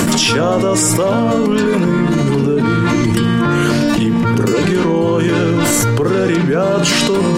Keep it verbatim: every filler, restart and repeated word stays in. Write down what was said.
час оставленных вдали. И про героев, про ребят, что